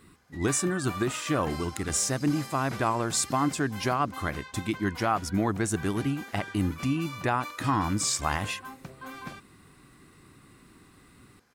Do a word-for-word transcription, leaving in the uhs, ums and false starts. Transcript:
Listeners of this show will get a seventy-five dollars sponsored job credit to get your jobs more visibility at Indeed.com slash